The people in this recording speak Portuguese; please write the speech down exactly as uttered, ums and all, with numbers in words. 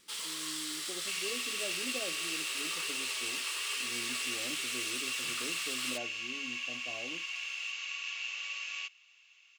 E então vocês viram que ele vai vir no Brasil ano que vem pra fazer show. No início do ano, fevereiro, vai fazer dois shows no Brasil e em São Paulo.